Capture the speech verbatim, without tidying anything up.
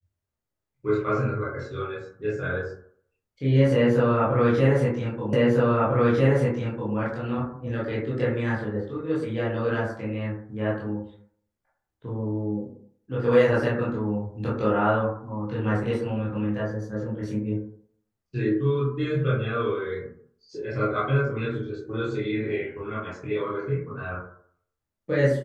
pues pasen las vacaciones, ya sabes. Sí, es eso, aprovechar ese tiempo, eso, aprovechar ese tiempo muerto, ¿no? En lo que tú terminas tus estudios y ya logras tener ya tu, tu, lo que vayas a hacer con tu doctorado o tus maestrías, como me comentaste hace un principio. Si tú tienes planeado, eh, se- o sea, apenas terminas tus estudios, seguir eh, con una maestría o algo así, o nada. Pues